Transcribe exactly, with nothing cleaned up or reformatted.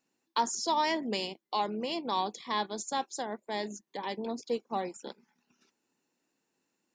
A soil may or may not have a subsurface diagnostic horizon.